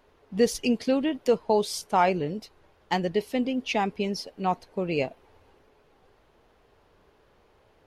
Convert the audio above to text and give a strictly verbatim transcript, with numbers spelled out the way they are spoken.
This included the hosts Thailand and the defending champions North Korea.